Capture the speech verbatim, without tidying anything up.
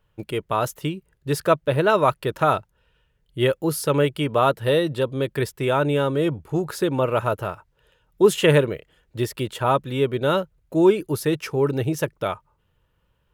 उनके पास थी, जिसका पहला वाक्य था, यह उस समय की बात है, जब मैं क्रिस्तियानिया में भूख से मर रहा था, उस शहर में, जिसकी छाप लिए बिना, कोई उसे छोड़ नहीं सकता।